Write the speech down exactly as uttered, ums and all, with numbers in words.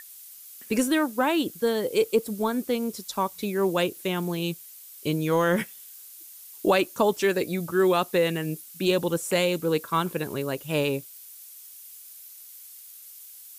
Because they're right. The it, it's one thing to talk to your white family in your white culture that you grew up in and be able to say really confidently, like, hey,